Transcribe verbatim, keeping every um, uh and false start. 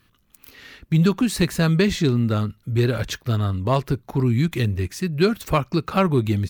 bin dokuz yüz seksen beş yılından beri açıklanan Baltık Kuru Yük Endeksi dört farklı kargo gemisi